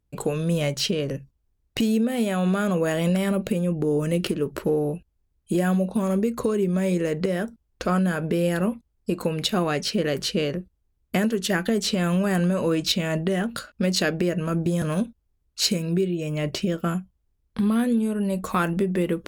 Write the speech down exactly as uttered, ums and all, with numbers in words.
i kom me acel. Pii ma i yamo man oweko ineno piny obone ki lupo. Yamo kono bino kodi mail adek ton abiro i kom cawa acel acel. Ento cake i ceng angwen me o i ceng adek me cabit ma bino, ceng biro ryeny atika. Man nyuto ni kot bino bedo